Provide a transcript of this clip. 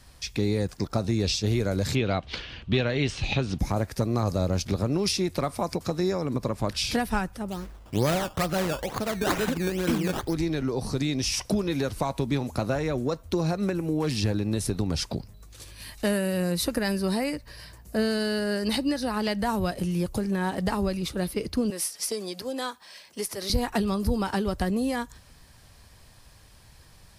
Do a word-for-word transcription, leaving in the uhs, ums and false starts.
شكايات القضية الشهيرة الأخيرة برئيس حزب حركة النهضة راشد الغنوشي، ترفعت القضية ولا ما ترفعتش؟ ترفعت طبعا. وقضايا أخرى بعدد من المسؤولين الآخرين، شكون اللي رفعتوا بهم قضايا والتهم الموجهة للناس هذوما شكون؟ أه شكرا زهير. أه نحب نرجع على الدعوة اللي قلنا، دعوة لشرفاء تونس ساندونا لاسترجاع المنظومة الوطنية